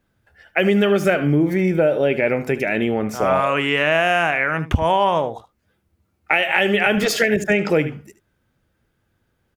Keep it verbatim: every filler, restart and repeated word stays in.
I mean, there was that movie that, like, I don't think anyone saw. Oh, yeah, Aaron Paul. I, I mean, I'm just trying to think, like,